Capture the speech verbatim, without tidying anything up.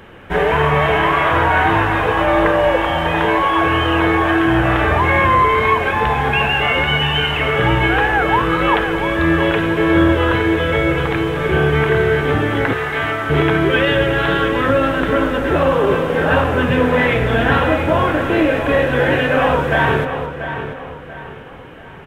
New England, I was born to be a sinner in an old town.